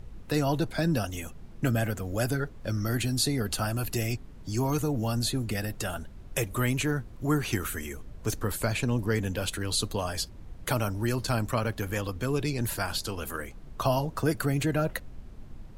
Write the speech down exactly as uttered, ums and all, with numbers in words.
They all depend on you. No matter the weather, emergency, or time of day, you're the ones who get it done. At Grainger, we're here for you with professional-grade industrial supplies. Count on real-time product availability and fast delivery. Call, click Grainger dot com.